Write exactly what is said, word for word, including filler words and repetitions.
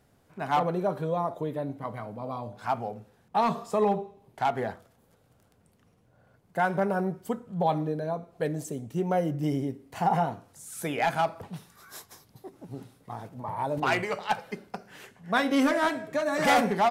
นะครับวันนี้ก็คือว่าคุยกันแผ่วๆเบาๆครับผมอ้าวสรุปครับเพียการพนันฟุตบอลเนี่ยนะครับเป็นสิ่งที่ไม่ดีถ้าเสียครับปากหมาแล้วไปดีกว่าไม่ดีทั้งนั้นก็ได้ครับ